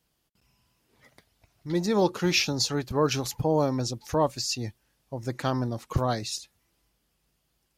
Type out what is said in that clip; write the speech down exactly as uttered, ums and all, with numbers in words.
Medieval Christians read Virgil's poem as a prophecy of the coming of Christ.